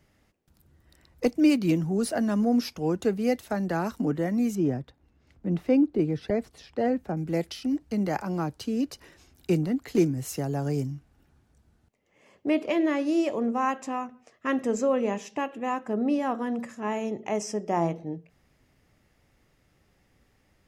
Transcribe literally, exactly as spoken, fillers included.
Het Medienhus an der Mumstrote wird vandaag modernisiert. Man fängt die Geschäftsstelle vom Blättchen in der Angertiet in den Klemesjalerien. Mit Energie und Wasser hante solja Stadtwerke mehreren Kreien esse deiten.